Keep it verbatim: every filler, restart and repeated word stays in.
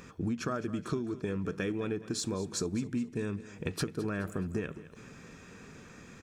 We tried to be cool with them, but they wanted the smoke, so we beat them and took the land from them.